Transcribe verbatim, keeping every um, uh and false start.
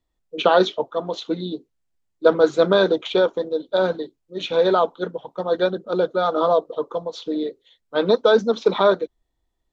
مش عايز حكام مصريين. لما الزمالك شاف ان الاهلي مش هيلعب غير بحكام اجانب قال لك لا انا هلعب بحكام مصريين، مع ان انت عايز نفس الحاجه.